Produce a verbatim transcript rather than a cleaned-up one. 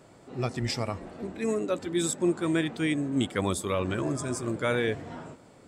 la Timișoara? În primul rând ar trebui să spun că meritul e în mică măsură al meu, în sensul în care